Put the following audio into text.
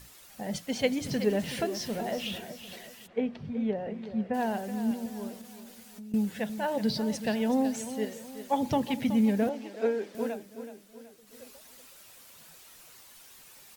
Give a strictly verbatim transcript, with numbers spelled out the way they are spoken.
heu, spécialiste de la faune sauvage et qui, heu, qui va nous, nous faire part de son expérience en tant qu'épidémiologue. Euh, oh là, oh là.